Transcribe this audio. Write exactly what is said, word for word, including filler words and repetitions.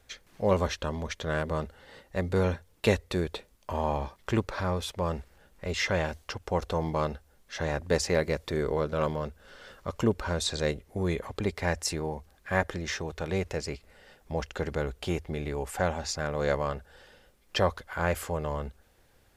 olvastam mostanában, ebből kettőt a Clubhouse-ban, egy saját csoportomban, saját beszélgető oldalamon. A Clubhouse az egy új applikáció, április óta létezik, most körülbelül két millió felhasználója van, csak iPhone-on,